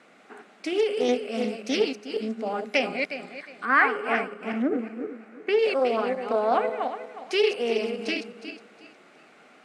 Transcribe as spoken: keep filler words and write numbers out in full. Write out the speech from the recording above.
T A N T, important. I N N, P O R, T A N T.